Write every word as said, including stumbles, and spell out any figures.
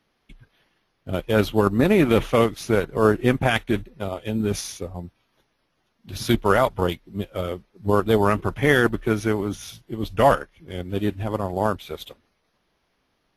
uh, as were many of the folks that are impacted uh, in this um, the super outbreak. Uh, were they were unprepared because it was it was dark and they didn't have an alarm system.